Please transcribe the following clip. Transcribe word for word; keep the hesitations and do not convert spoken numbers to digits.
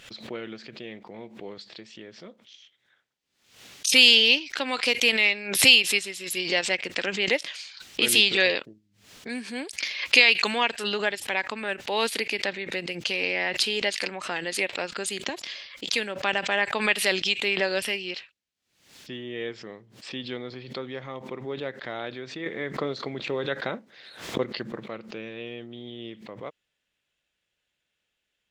Los pueblos que tienen como postres y eso. Sí, como que tienen, sí, sí, sí, sí, sí, ya sé a qué te refieres. Y sí, yo, Pueblitos así. ujú, que hay como hartos lugares para comer postre, que también venden que achiras, que almojábanas, ciertas cositas, y que uno para para comerse alguito y luego seguir. Sí, eso. Sí, yo no sé si tú has viajado por Boyacá. Yo sí eh, conozco mucho Boyacá, porque por parte de mi papá